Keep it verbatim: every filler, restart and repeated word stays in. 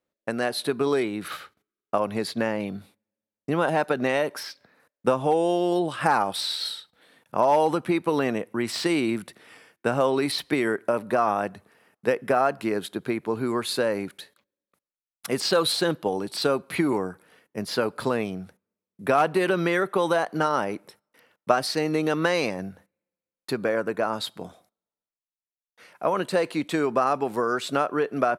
and that's to believe on his name. You know what happened next? The whole house, all the people in it, received the Holy Spirit of God that God gives to people who are saved. It's so simple, it's so pure, and so clean. God did a miracle that night by sending a man to bear the gospel. I want to take you to a Bible verse not written by